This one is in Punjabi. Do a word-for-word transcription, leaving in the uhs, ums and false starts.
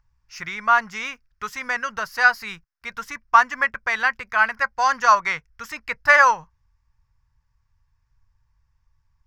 ਸ੍ਰੀਮਾਨ ਜੀ, ਤੁਸੀਂ ਮੈਨੂੰ ਦੱਸਿਆ ਸੀ ਕਿ ਤੁਸੀਂ ਪੰਜ ਮਿੰਟ ਪਹਿਲਾਂ ਟਿਕਾਣੇ 'ਤੇ ਪਹੁੰਚ ਜਾਓਗੇ। ਤੁਸੀਂ ਕਿੱਥੇ ਹੋ?